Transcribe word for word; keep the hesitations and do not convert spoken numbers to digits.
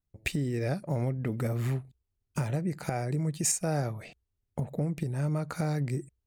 Omupiira omuddugavu alabika ali mu kisaawe okumpi n'amaka ge.